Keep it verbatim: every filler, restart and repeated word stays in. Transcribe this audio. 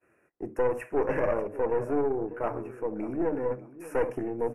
Então, tipo, é o famoso carro de família, né? Só que ele não